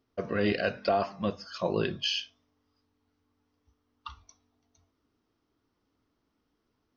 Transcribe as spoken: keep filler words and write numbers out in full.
Library at Dartmouth College.